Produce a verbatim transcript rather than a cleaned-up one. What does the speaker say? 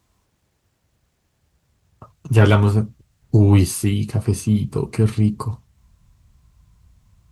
Ya hablamos de... Uy, sí, cafecito, qué rico.